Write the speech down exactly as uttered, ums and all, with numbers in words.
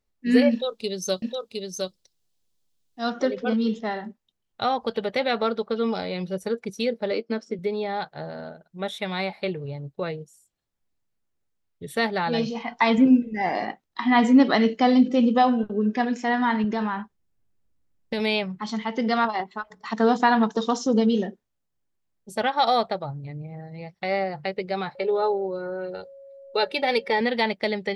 زي امم. التركي بالظبط، تركي بالظبط. هو يعني التركي برضو، جميل فعلا. اه كنت بتابع برضو كذا م- يعني مسلسلات كتير، فلقيت نفس الدنيا آه ماشية معايا حلو يعني كويس، سهل عليا. ماشي، إح- عايزين آه، احنا عايزين نبقى نتكلم تاني بقى ونكمل كلام عن الجامعة، تمام. عشان حياة الجامعة هتبقى فعلا ما بتخلصش وجميلة. بصراحة اه طبعا يعني هي حياة حياة الجامعة حلوة و... واكيد هنك... هنرجع نتكلم تاني